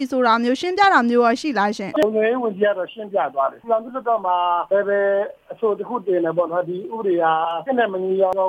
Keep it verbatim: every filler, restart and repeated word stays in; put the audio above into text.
ဆိုတာမျိုးရှင်းပြတာမျိုးရှိလားရှင်။ငွေဝင်ကြတော့ရှင်းပြသွားတယ်။ဒီလိုမျိုးတော့မှပဲပဲအဆိုတစ်ခုတင်နေပေါ့နော်ဒီဥပဒေဟာစစ်နဲ့မညီအောင်